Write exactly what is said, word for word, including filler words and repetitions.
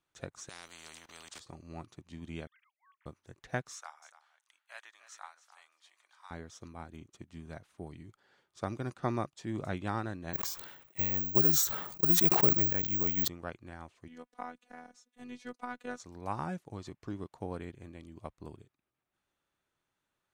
tech savvy or you really just don't want to do the but the tech side, the editing side of things, you can hire somebody to do that for you. So I'm going to come up to Ayana next. And what is what is the equipment that you are using right now for your podcast? And is your podcast live or is it pre-recorded and then you upload it?